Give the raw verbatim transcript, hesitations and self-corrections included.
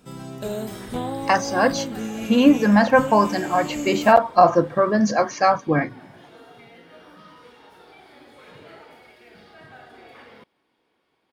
As such, he is the Metropolitan Archbishop of the province of Southwark.